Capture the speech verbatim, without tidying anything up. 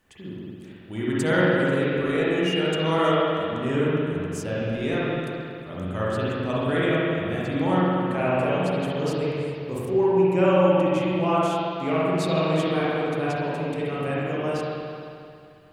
We return with a brand new show tomorrow at noon and at seven p.m. From the Carver Central Public Radio, I'm Matthew Moore. I'm Kyle Jones. Thanks for listening. Before we go, did you watch the Arkansas Razorbacks basketball team take on Vanderbilt last night?